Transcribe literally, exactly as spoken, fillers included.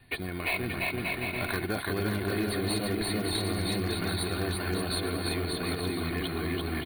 Машина, а когда в половине горицы высадили силы,